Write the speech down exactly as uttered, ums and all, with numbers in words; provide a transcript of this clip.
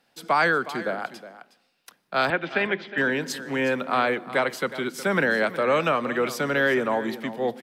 aspire to that. I had the same experience when I got accepted at seminary. I thought, oh no, I'm going to go to seminary and all these people